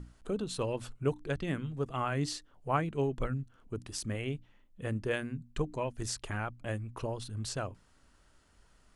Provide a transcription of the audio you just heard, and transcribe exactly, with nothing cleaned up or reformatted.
Kutuzov looked at him with eyes wide open with dismay, and then took off his cap and crossed himself.